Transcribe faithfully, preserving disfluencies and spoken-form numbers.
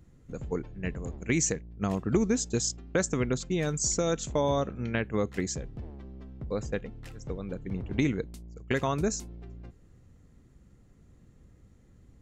the full network reset. Now to do this, just press the Windows key and search for network reset. First setting is the one that we need to deal with. So click on this.